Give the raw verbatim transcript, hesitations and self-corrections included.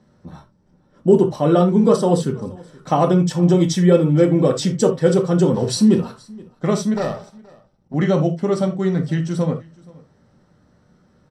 모두 반란군과 싸웠을 뿐 가등 청정이 지휘하는 왜군과 직접 대적한 적은 없습니다. 그렇습니다. 우리가 목표로 삼고 있는 길주성은